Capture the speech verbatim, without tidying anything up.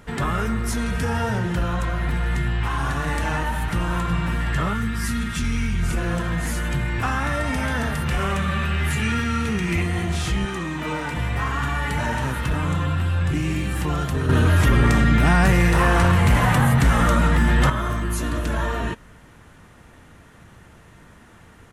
Unto the Lord I have come, unto Jesus I have come, to Yeshua I have come, before the throne I have come unto the